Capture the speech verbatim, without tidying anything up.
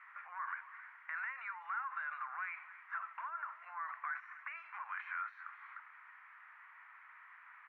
form it. And then you allow them the right to unarm our state militias